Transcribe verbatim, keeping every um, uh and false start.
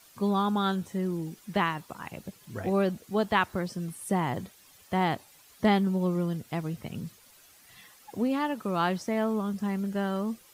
glom onto that vibe right. or what that person said that then will ruin everything. We had a garage sale a long time ago